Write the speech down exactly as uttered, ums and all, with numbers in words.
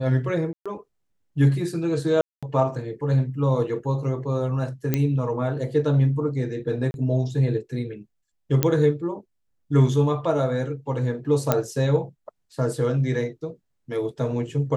A mí, por ejemplo, yo es que siento que soy de las dos partes. Yo, por ejemplo, yo puedo, creo que puedo ver una stream normal. Es que también porque depende de cómo uses el streaming. Yo, por ejemplo, lo uso más para ver, por ejemplo, salseo, salseo en directo. Me gusta mucho.